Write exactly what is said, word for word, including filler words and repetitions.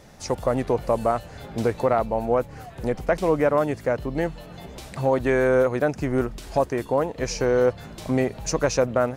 Sokkal nyitottabbá, mint ahogy korábban volt. Itt a technológiáról annyit kell tudni, hogy, hogy rendkívül hatékony, és ami sok esetben